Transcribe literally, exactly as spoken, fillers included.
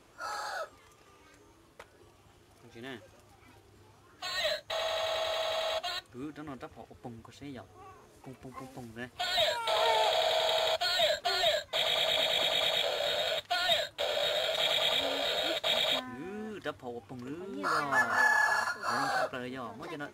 Chứ nè cứ cho nó đắp họ bông có sẽ dọc bông bông bông bông đây cứ đắp họ bông nữa rồi không lời rồi mới cho nó